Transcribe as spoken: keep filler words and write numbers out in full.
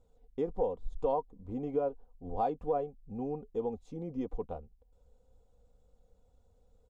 এরপর stock, vinegar, white wine, নুন এবং চিনি দিয়ে ফোটান।